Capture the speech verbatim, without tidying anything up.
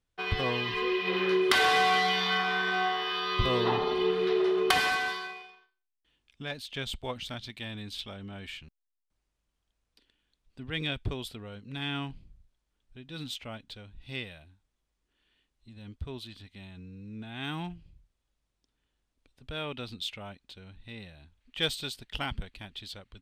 pull, pull. Let's just watch that again in slow motion. The ringer pulls the rope now, but it doesn't strike till here. He then pulls it again now, but the bell doesn't strike till here, just as the clapper catches up with